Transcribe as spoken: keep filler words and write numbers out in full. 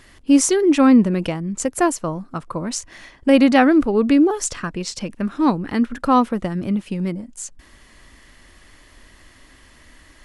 He soon joined them again, successful, of course. Lady Dalrymple would be most happy to take them home, and would call for them in a few minutes.